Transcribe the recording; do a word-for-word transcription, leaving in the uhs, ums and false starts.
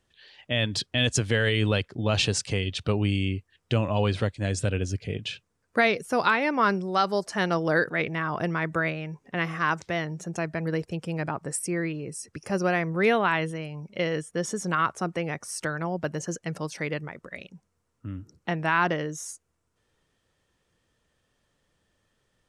And and it's a very like luscious cage, but we don't always recognize that it is a cage. Right. So I am on level ten alert right now in my brain, and I have been since I've been really thinking about this series, because what I'm realizing is this is not something external, but this has infiltrated my brain. Hmm. And that is